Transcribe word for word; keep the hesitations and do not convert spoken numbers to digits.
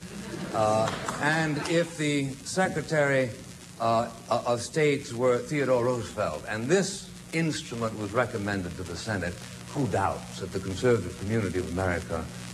Uh, and if the Secretary uh, of State were Theodore Roosevelt, and this instrument was recommended to the Senate, who doubts that the conservative community of America